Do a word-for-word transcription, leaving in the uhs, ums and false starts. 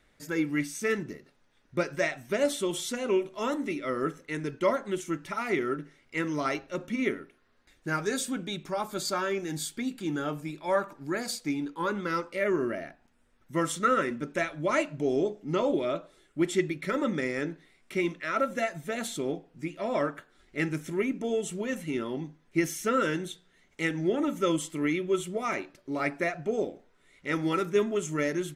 they rescinded. But that vessel settled on the earth, and the darkness retired, and light appeared. Now this would be prophesying and speaking of the ark resting on Mount Ararat. Verse nine, but that white bull, Noah, which had become a man, came out of that vessel, the ark, and the three bulls with him, his sons, and one of those three was white, like that bull, and one of them was red as